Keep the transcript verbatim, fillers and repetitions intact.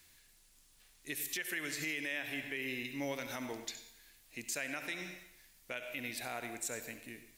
If Geoffrey was here now, he'd be more than humbled. He'd say nothing, but in his heart he would say thank you.